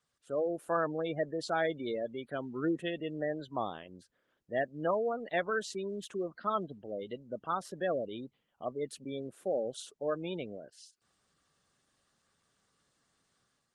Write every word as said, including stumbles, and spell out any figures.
So firmly had this idea become rooted in men's minds that no one ever seems to have contemplated the possibility of its being false or meaningless.